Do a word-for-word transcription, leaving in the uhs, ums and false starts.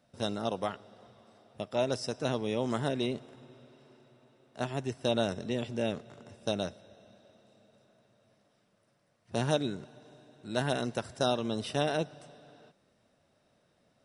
أربع، فقالت ستهب يومها لأحد الثلاث لإحدى الثلاث، فهل لها أن تختار من شاءت